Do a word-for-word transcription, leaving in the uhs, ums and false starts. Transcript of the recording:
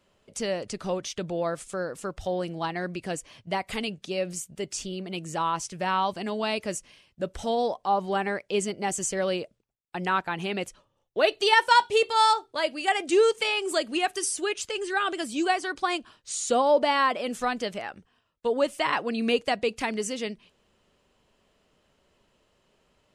to to Coach DeBoer for for pulling Leonard, because that kind of gives the team an exhaust valve in a way, because the pull of Leonard isn't necessarily a knock on him. It's wake the F up, people. Like, we got to do things. Like, we have to switch things around because you guys are playing so bad in front of him. But with that, when you make that big time decision,